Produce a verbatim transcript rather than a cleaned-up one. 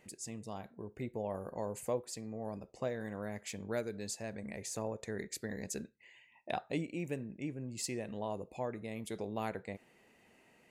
It seems like where people are, are focusing more on the player interaction rather than just having a solitary experience. And even even you see that in a lot of the party games or the lighter games.